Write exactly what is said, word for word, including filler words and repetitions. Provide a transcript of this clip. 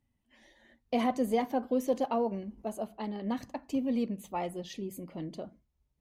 Er hatte sehr vergrößerte Augen, was auf eine nachtaktive Lebensweise schließen könnte.